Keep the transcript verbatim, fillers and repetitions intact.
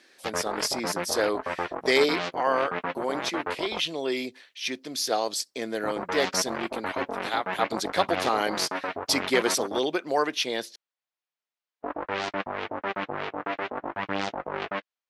on the season. So they are going to occasionally shoot themselves in their own dicks, and we can hope that that happens a couple times to give us a little bit more of a chance